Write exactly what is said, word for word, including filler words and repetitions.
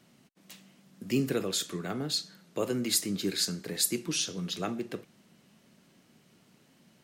Dintre dels programes poden distingir-se'n tres tipus segons l'àmbit d'aplicació.